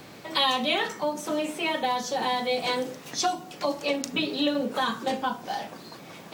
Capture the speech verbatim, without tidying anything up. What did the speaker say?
Är det, och som ni ser där så är det en tjock och en lunta med papper.